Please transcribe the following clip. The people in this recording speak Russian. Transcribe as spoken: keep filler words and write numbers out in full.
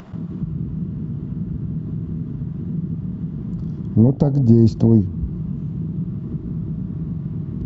Ну так действуй.